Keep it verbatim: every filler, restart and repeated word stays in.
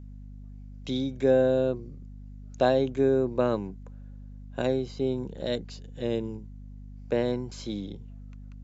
Tiger Tigerbalm Hygin X and Pansy